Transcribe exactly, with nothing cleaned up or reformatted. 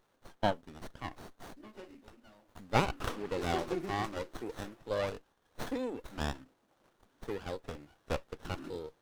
of the economy. That would allow the farmer to employ two men to help him get the cattle